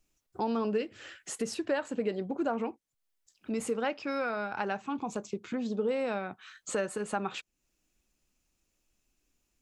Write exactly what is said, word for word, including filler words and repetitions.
en indé. C'était super, ça fait gagner beaucoup d'argent. Mais c'est vrai qu'à euh, la fin, quand ça te fait plus vibrer, euh, ça, ça, ça marche